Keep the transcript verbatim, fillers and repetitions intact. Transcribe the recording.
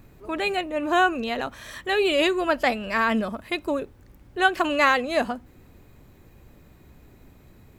กูได้เงินเดือนเพิ่มอย่างเงี้ยแล้วแล้วอยู่ให้กูมาแต่งงานเหรอให้กูเลิกทำงานอย่างเงี้ยเหรอ